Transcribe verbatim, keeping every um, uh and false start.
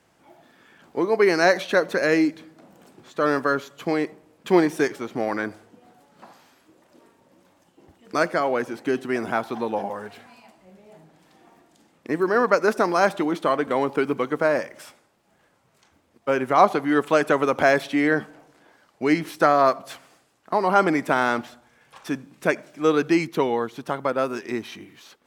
We're going to be in Acts chapter eight, starting in verse twenty, twenty-six this morning. Like always, it's good to be in the house of the Lord. And if you remember about this time last year, we started going through the book of Acts. But if also, if you reflect over the past year, we've stopped, I don't know how many times, to take little detours to talk about other issues.